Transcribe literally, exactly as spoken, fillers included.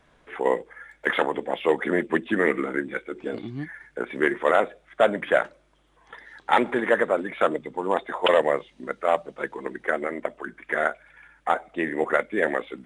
έξω από το Πασόκ, είναι υποκείμενο δηλαδή μιας τέτοιας mm-hmm. συμπεριφοράς, φτάνει πια. Αν τελικά καταλήξαμε το πρόβλημα στη χώρα μας μετά από τα οικονομικά να είναι τα πολιτικά, α, και η δημοκρατία μας